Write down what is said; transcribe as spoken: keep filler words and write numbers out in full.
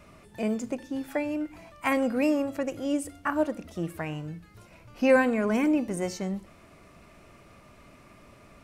into the keyframe, and green for the ease out of the keyframe. Here on your landing position,